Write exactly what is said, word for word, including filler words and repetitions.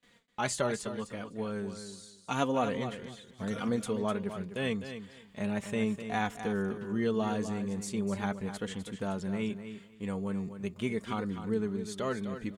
I started to look at was I have a lot of interests, right? I'm into a lot of different things. And I think after realizing and seeing what happened, especially in two thousand eight, you know, when the gig economy really, really started and people